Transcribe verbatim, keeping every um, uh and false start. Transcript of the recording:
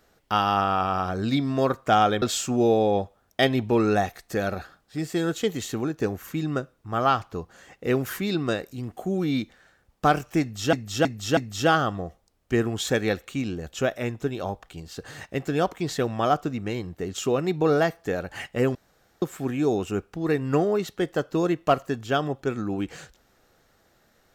all'immortale, al suo Hannibal Lecter. Silenzio degli Innocenti, se volete, è un film malato, è un film in cui parteggiamo per un serial killer, cioè Anthony Hopkins. Anthony Hopkins è un malato di mente, il suo Hannibal Lecter è un furioso, eppure noi spettatori parteggiamo per lui.